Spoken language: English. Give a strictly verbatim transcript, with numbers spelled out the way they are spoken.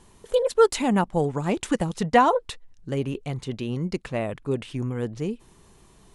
"Things will turn up all right, without a doubt," Lady Enterdean declared good-humouredly.